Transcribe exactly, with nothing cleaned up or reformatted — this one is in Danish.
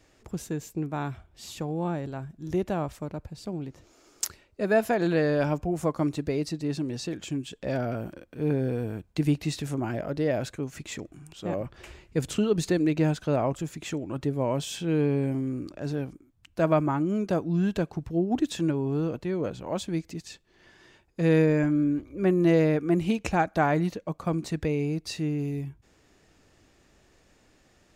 processen var sjovere eller lettere for dig personligt? Jeg har i hvert fald øh, haft brug for at komme tilbage til det, som jeg selv synes er øh, det vigtigste for mig, og det er at skrive fiktion. Så ja. Jeg fortryder bestemt ikke, at jeg har skrevet autofiktion, og det var også, øh, altså, der var mange derude, der kunne bruge det til noget, og det er jo altså også vigtigt. Øh, men, øh, men helt klart dejligt at komme tilbage til,